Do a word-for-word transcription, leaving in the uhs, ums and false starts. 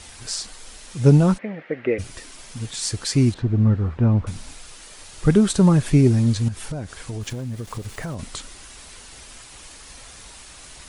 The knocking at the gate, which succeeds to the murder of Duncan, produced in my feelings an effect for which I never could account.